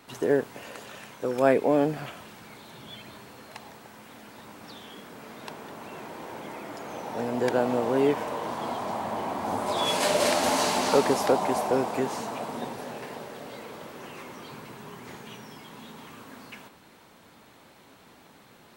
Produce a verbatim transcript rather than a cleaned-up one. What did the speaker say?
There, the white one. Landed on the leaf. Focus, focus, focus.